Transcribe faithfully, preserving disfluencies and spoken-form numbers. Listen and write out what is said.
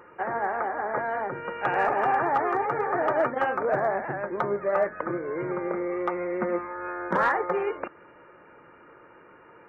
ஆதி